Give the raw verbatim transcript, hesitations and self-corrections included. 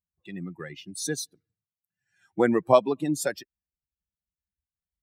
immigration system. When Republicans such